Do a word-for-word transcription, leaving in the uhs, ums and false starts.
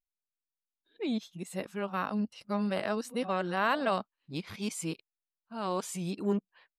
Ich se Flora und Gomeus de Orlalo. Ich hisse. Oh, sie und